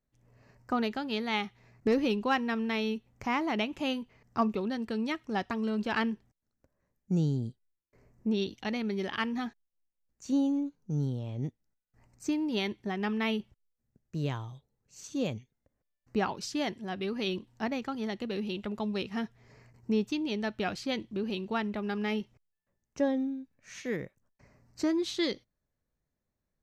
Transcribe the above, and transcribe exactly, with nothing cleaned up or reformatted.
Câu này có nghĩa là biểu hiện của anh năm nay khá là đáng khen. Ông chủ nên cân nhắc là tăng lương cho anh. Nì. Nì ở đây mình dịch là anh ha. Jin niên. Jin niên là năm nay. Biểu hiện. Biểu hiện là biểu hiện. Ở đây có nghĩa là cái biểu hiện trong công việc ha. Nì jin niên là biểu hiện, biểu hiện của anh trong năm nay. Chân sự. Chân sự.